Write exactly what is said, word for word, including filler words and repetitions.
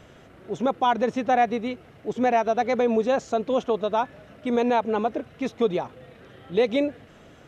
उसमें पारदर्शिता रहती थी, उसमें रहता था कि भाई मुझे संतुष्ट होता था कि मैंने अपना मत किसको दिया। लेकिन